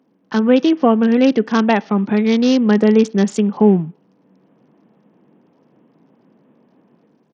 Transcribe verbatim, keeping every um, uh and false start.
I'm waiting for Mahalie to come back from Perani Methodist Nursing Home.